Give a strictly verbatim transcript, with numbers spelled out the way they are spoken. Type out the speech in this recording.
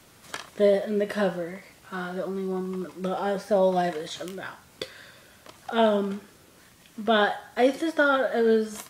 the in the cover. Uh, the only one, the uh, Still Alive edition now. Um, but I just thought it was